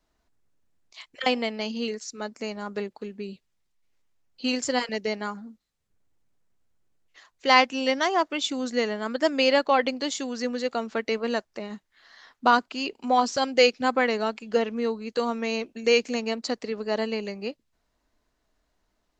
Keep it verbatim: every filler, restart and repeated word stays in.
नहीं नहीं नहीं, हील्स मत लेना बिल्कुल भी। हील्स रहने देना। फ्लैट ले लेना या फिर शूज ले लेना, मतलब मेरे अकॉर्डिंग तो शूज ही मुझे कंफर्टेबल लगते हैं। बाकी मौसम देखना पड़ेगा कि गर्मी होगी तो हमें देख लेंगे, हम छतरी वगैरह ले लेंगे।